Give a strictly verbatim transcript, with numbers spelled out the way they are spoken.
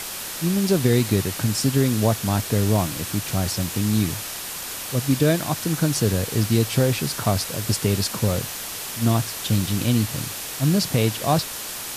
Humans are very good at considering what might go wrong if we try something new. What we don't often consider is the atrocious cost of the status quo, not changing anything. On this page, ask